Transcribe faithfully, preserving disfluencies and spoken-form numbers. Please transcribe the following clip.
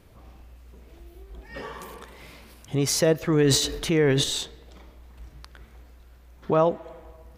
And he said through his tears, well,